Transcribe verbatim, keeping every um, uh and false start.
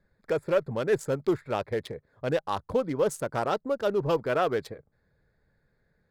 કસરત મને સંતુષ્ટ રાખે છે અને આખો દિવસ સકારાત્મક અનુભવ કરાવે છે.